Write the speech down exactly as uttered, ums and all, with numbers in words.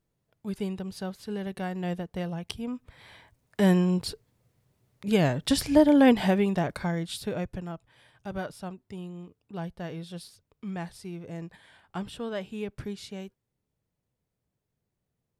within themselves to let a guy know that they like him. And yeah, just let alone having that courage to open up about something like that is just massive. And I'm sure that he appreciates